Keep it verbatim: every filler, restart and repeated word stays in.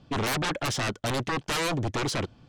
की रॉबर्ट आसात आनी त्यो तळयेंत भितर सरतात.